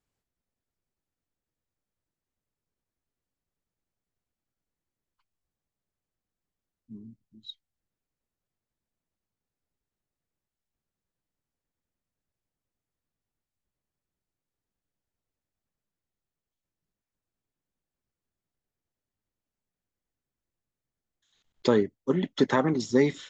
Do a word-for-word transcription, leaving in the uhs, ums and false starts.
طيب قول لي بتتعامل ازاي